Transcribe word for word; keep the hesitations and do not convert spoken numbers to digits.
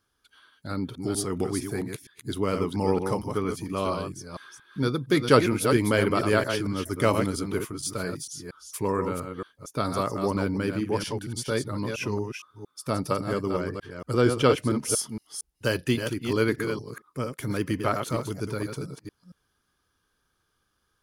and also what we think is where the moral culpability lies. You know, the big judgments being made about the action of the governors of different states. Florida stands out at one end, maybe Washington State, I'm not sure, stands out the other way. Are those judgments, they're deeply political, but can they be backed up with the data?